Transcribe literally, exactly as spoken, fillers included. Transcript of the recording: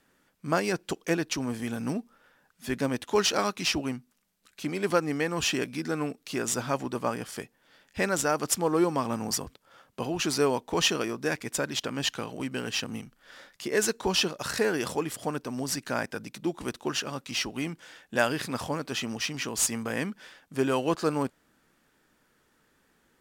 מהי התועלת שהוא מביא לנו, וגם את כל שאר הכישורים. כי מי לבד ממנו שיגיד לנו כי הזהב הוא דבר יפה. הן הזהב עצמו לא יאמר לנו זאת. ברור שזהו הכושר היודע כיצד להשתמש כראוי ברשמים. כי איזה כושר אחר יכול לבחון את המוזיקה, את הדקדוק ואת כל שאר הכישורים, להעריך נכון את השימושים שעושים בהם, ולהורות לנו את